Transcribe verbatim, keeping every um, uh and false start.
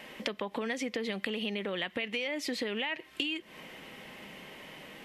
topó con una situación que le generó la pérdida de su celular y